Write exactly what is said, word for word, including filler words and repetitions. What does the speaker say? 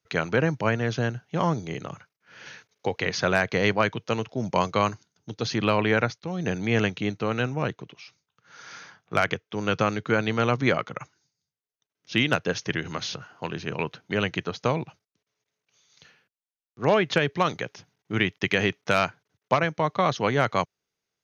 korkean verenpaineeseen ja angiinaan. Kokeissa lääke ei vaikuttanut kumpaankaan, mutta sillä oli eräs toinen mielenkiintoinen vaikutus. Lääke tunnetaan nykyään nimellä Viagra. Siinä testiryhmässä olisi ollut mielenkiintoista olla. Roy J. Plunkett yritti kehittää parempaa kaasua jääkaappiin